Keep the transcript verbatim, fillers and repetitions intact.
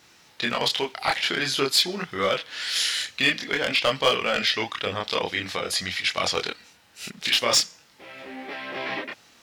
den Ausdruck aktuelle Situation hört, nehmt euch einen Stammball oder einen Schluck, dann habt ihr auf jeden Fall ziemlich viel Spaß heute. Viel Spaß!